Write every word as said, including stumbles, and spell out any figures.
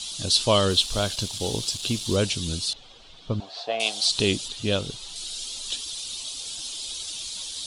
as far as practicable, to keep regiments from the same state together.